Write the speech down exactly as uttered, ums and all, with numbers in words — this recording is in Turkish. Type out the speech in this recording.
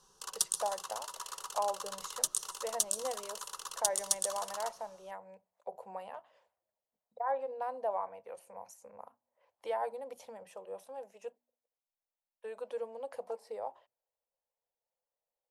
ışıklarda aldığım ışım ve hani yine Reels kaydırmaya devam edersen D M okumaya, diğer günden devam ediyorsun aslında. Diğer günü bitirmemiş oluyorsun ve vücut duygu durumunu kapatıyor.